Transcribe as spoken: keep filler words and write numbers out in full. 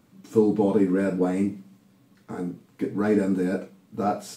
full-bodied red wine and get right into it. That's